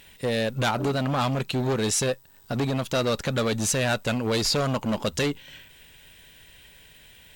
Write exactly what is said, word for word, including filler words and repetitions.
dhacdadan ma markii ugu horeysay adiga naftaada aad ka dhawaajisay haatan way soo noqnoqotay